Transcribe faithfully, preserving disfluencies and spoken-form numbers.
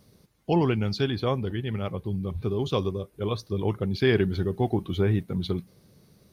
Oluline on sellise andega inimene ära tunda, teda usaldada ja lasta tal organiseerimisega koguduse ehitamisel